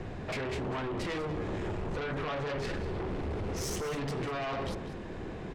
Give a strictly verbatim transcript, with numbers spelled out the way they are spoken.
Generation one and two. Third project slated to drop